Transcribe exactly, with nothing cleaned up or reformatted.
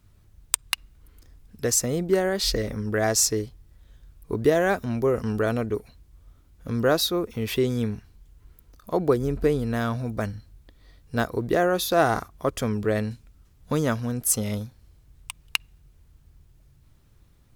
Dasanyi biara hyɛ mbra ase. Obiara mbor mbra no do. Mbra so nnhwɛ enyim. Ɔbɔ nyimpa nyinaa ho ban. Na obiara so a ɔto mbra no, onya ho nteae.